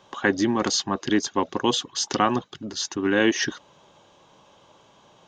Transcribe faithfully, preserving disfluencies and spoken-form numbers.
Необходимо рассмотреть вопрос о странах, предоставляющих